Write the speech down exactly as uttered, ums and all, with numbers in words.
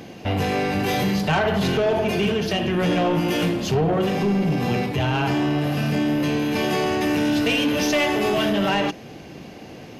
Started the stroke in dealer center of note, swore that Boone would die. Steed was setting when the lights